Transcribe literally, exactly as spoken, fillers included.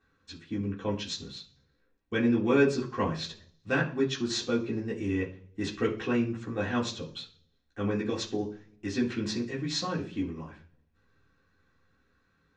of human consciousness, when in the words of Christ, that which was spoken in the ear is proclaimed from the housetops, and when the gospel is influencing every side of human life.